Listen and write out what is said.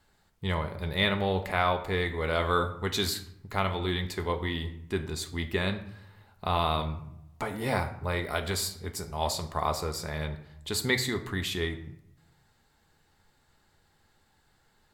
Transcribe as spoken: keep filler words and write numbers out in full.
you know, an animal, cow, pig, whatever, which is kind of alluding to what we did this weekend. Um, but yeah, like I just, it's an awesome process and just makes you appreciate